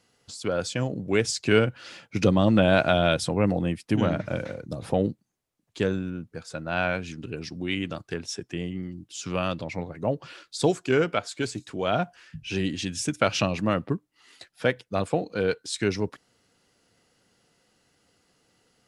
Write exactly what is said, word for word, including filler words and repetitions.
situation où est-ce que je demande à, à, si on veut, à mon invité, mmh. ou à, à, dans le fond, quel personnage il voudrait jouer dans tel setting, souvent Donjons Dragons. Sauf que, parce que c'est toi, j'ai, j'ai décidé de faire changement un peu. Fait que, dans le fond, euh, ce que je vais